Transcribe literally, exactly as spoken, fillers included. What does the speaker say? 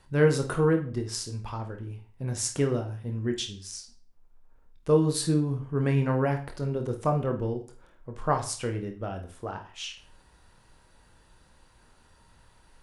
There is a Charybdis in poverty and a Scylla in riches. Those who remain erect under the thunderbolt are prostrated by the flash.